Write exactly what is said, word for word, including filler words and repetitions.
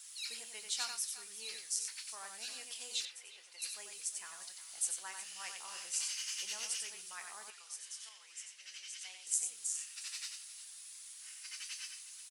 We have been chums for years, for on many occasions he has displayed his talent as a black and white artist in illustrating my articles and stories in various magazines.